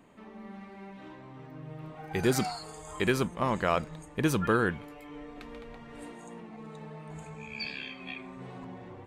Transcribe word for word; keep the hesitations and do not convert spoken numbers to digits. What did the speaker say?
It is a... It is a... Oh, God. It is a bird.